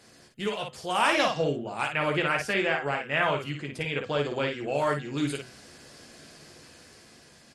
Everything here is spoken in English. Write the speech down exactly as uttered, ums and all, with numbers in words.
you know, apply a whole lot. Now, again, I say that right now, if you continue to play the way you are and you lose it,